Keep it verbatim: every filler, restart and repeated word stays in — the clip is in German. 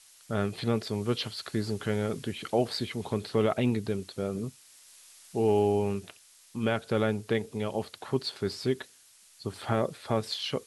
Ähm, Finanz- und Wirtschaftskrisen können ja durch Aufsicht und Kontrolle eingedämmt werden. Und Märkte allein denken ja oft kurzfristig, so fa fast, scho-